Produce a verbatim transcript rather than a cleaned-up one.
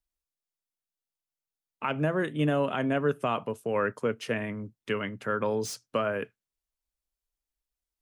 I've never, you know, I never thought before Cliff Chiang doing Turtles, but